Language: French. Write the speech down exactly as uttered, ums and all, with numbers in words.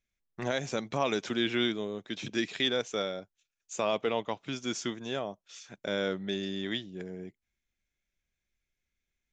Ouais, ça me parle, tous les jeux dont- que tu décris là, ça, ça rappelle encore plus de souvenirs. Euh, mais oui, euh,